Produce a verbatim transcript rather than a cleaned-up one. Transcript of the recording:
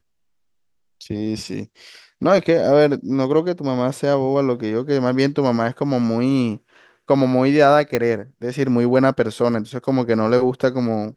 Sí, sí. No, es que, a ver, no creo que tu mamá sea boba, lo que yo, que más bien tu mamá es como muy, como muy dada a querer, es decir, muy buena persona, entonces como que no le gusta como